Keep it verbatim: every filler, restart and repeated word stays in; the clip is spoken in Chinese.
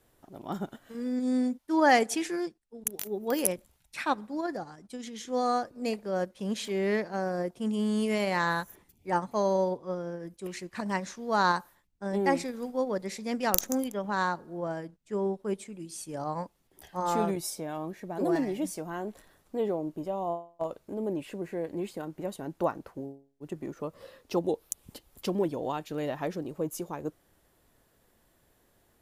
的吗？嗯，对，其实我我我也差不多的，就是说那个平时呃听听音乐呀，然后呃就是看看书啊，嗯、但嗯，是如果我的时间比较充裕的话，我就会去旅行，呃，去旅行是吧？那么你是对，喜欢那种比较，那么你是不是你是喜欢比较喜欢短途，就比如说周末周末游啊之类的，还是说你会计划一个